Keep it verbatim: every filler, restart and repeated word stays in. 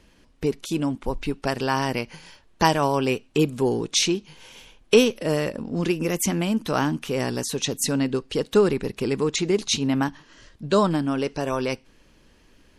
per chi non può più parlare, parole e voci, e eh, un ringraziamento anche all'Associazione Doppiatori, perché le Voci del Cinema donano le parole